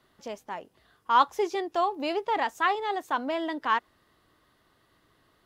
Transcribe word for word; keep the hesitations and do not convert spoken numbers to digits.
చేస్తాయి. ఆక్సిజన్తో వివిధ రసాయనాల సమ్మేళనం